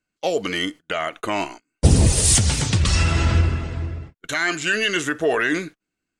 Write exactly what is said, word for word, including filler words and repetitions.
albany dot com. The Times-Union is reporting